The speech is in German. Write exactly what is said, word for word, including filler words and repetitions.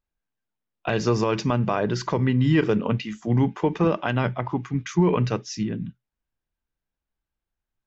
Also sollte man beides kombinieren und die Voodoo-Puppe einer Akupunktur unterziehen.